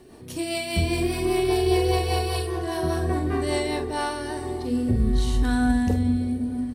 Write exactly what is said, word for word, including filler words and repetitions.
King, on their bodies shine.